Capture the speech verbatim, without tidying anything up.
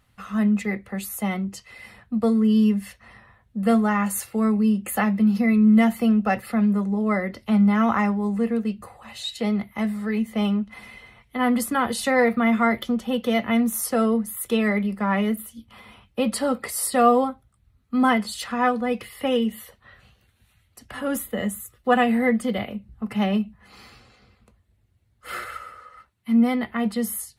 one hundred percent believe the last four weeks I've been hearing nothing but from the Lord, and now I will literally question everything, and I'm just not sure if my heart can take it. I'm so scared, you guys. It took so much childlike faith to post this, what I heard today, okay? And then I just,